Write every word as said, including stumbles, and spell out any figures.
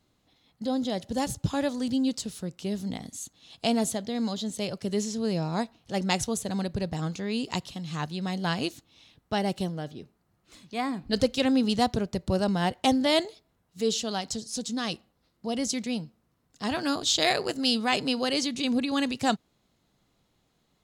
Don't judge, but that's part of leading you to forgiveness and accept their emotions. Say, okay, this is who they are. Like Maxwell said, I'm going to put a boundary. I can have you in my life, but I can love you. Yeah. No te quiero en mi vida, pero te puedo amar. And then visualize. So, so tonight, what is your dream? I don't know. Share it with me. Write me. What is your dream? Who do you want to become?